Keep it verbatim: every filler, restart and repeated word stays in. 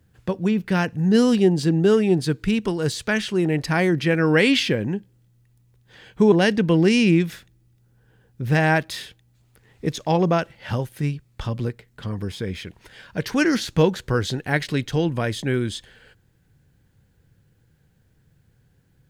But we've got millions and millions of people, especially an entire generation, who are led to believe that it's all about healthy public conversation. A Twitter spokesperson actually told Vice News,